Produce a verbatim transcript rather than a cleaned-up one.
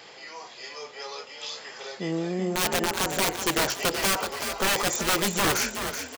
Надо наказать тебя, что так плохо себя ведешь.